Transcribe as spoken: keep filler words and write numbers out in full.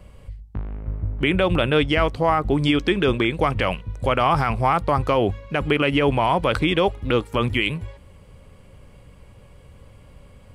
Biển Đông là nơi giao thoa của nhiều tuyến đường biển quan trọng, qua đó hàng hóa toàn cầu, đặc biệt là dầu mỏ và khí đốt được vận chuyển.